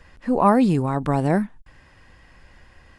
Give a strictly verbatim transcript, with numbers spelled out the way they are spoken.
Who are you, our brother?